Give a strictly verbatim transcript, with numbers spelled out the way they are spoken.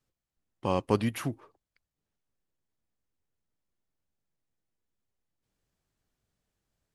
Pas, pas du tout.